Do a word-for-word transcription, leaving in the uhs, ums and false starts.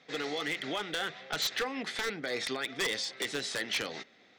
than a one-hit wonder, a strong fan base like this is essential.